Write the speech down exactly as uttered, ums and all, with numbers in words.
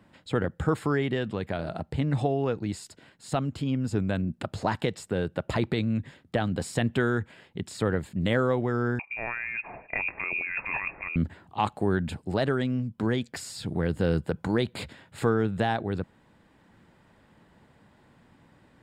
sort of perforated like a, a pinhole, at least some teams. And then the plackets, the, the piping down the center, it's sort of narrower. Awkward lettering breaks where the, the break for that, where the